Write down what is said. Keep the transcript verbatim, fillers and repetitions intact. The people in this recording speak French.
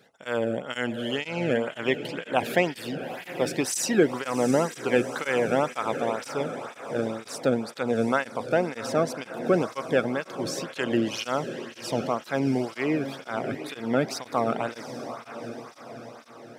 euh, un lien euh, avec la fin de vie. Parce que si le gouvernement voudrait être cohérent par rapport à ça, euh, c'est un, c'est un événement important, une naissance, mais pourquoi ne pas permettre aussi que les gens qui sont en train de mourir actuellement, qui sont en, à,